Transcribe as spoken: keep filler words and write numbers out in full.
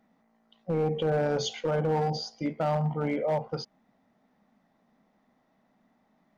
It uh, straddles the boundary of the